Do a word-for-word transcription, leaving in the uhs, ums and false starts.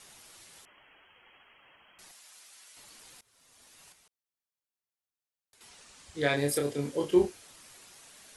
يعني هي صيغة الأوتو